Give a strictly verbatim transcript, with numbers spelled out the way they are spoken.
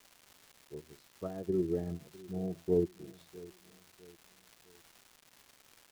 for his father ran a small grocery store.